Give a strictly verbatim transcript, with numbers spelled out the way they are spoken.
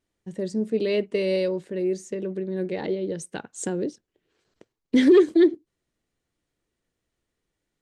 Hacerse un filete o freírse lo primero que haya y ya está, ¿sabes?